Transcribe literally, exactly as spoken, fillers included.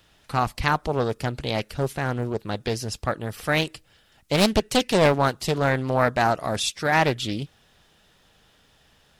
Croft Capital, the company I co-founded with my business partner Frank, and in particular want to learn more about our strategy,